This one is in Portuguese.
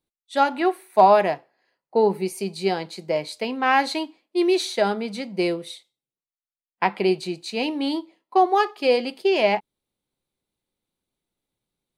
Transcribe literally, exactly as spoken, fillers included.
Jogue-o fora, curve-se diante desta imagem e me chame de Deus. Acredite em mim como aquele que é